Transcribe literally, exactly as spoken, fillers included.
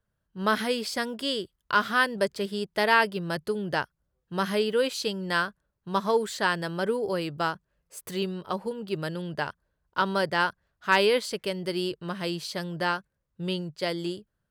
ꯃꯍꯩꯁꯪꯒꯤ ꯑꯍꯥꯟꯕ ꯆꯍꯤ ꯇꯔꯥꯒꯤ ꯃꯇꯨꯡꯗ, ꯃꯍꯩꯔꯣꯏꯁꯤꯡꯅ ꯃꯍꯧꯁꯥꯅ ꯃꯔꯨꯑꯣꯏꯕ ꯁꯇ꯭ꯔꯤꯝ ꯑꯍꯨꯝꯒꯤ ꯃꯅꯨꯡꯗ ꯑꯃꯗ ꯍꯥꯏꯌꯔ ꯁꯦꯀꯦꯟꯗꯔꯤ ꯃꯍꯩꯁꯪꯗ ꯃꯤꯡ ꯆꯜꯂꯤ꯫